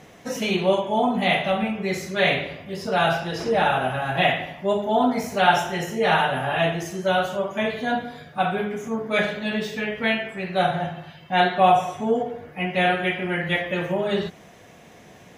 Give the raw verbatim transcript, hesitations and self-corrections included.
सी वो कौन है कमिंग दिस वे, इस रास्ते से आ रहा है, वो कौन इस रास्ते से आ रहा है। This is also question, a beautiful questionnaire statement with the help of who, interrogative adjective who is